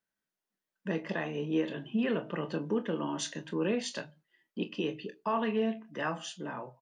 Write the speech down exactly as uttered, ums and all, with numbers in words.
Wy krije hjir in hiele protte bûtenlânske toeristen, dy keapje allegear Delfts Blau.